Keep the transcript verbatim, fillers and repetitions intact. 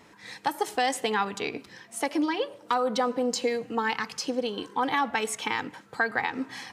That's the first thing I would do. Secondly, I would jump into my activity on our Basecamp program.